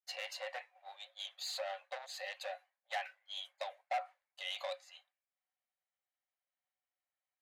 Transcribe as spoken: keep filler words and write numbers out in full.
斜斜的每頁上都寫着仁義道德幾個字。